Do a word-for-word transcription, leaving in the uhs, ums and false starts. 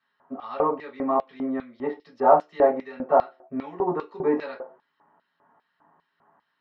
ಆರೋಗ್ಯ ವಿಮಾ ಪ್ರೀಮಿಯಂ ಎಷ್ಟು ಜಾಸ್ತಿ ಆಗಿದೆ ಅಂತ ನೋಡುವುದಕ್ಕೂ ಬೇಜಾರಾಗ್ತದೆ.